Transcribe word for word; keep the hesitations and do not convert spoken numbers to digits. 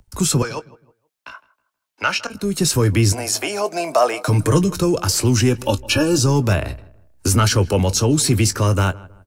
ku svojho. Naštartujte svoj biznis výhodným balíkom produktov a služieb od ČSOB. S našou pomocou si vyskladá